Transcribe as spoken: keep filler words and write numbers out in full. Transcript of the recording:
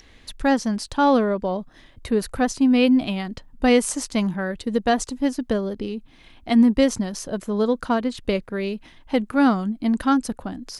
his presence tolerable to his crusty maiden aunt by assisting her to the best of his ability, and the business of the little cottage bakery had grown in consequence.